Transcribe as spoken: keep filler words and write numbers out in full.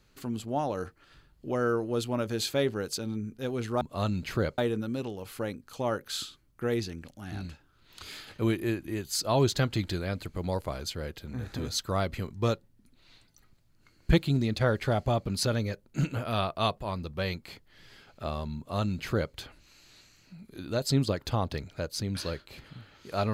from Waller, where was one of his favorites, and it was right, Untrip. right in the middle of Frank Clark's grazing land. Mm. It, it, it's always tempting to anthropomorphize, right, and mm-hmm. to ascribe him, but picking the entire trap up and setting it uh, up on the bank, um, untripped, that seems like taunting. That seems like, I don't